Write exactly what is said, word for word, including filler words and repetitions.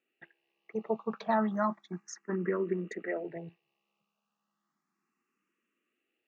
People could carry objects from building to building.